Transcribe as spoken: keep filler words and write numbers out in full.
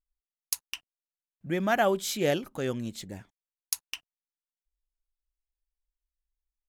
Dwe mar auchiel koyo ng'ich ga.